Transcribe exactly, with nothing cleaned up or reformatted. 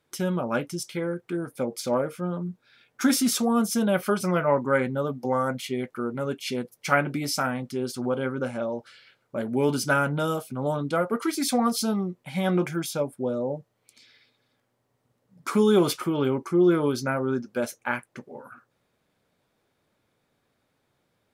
him. I liked his character. Felt sorry for him. Chrissy Swanson, at first I'm like, oh great, another blonde chick or another chick trying to be a scientist or whatever the hell. Like, world is not enough and Alone in the Dark. But Chrissy Swanson handled herself well. Coolio is Coolio. Coolio is not really the best actor.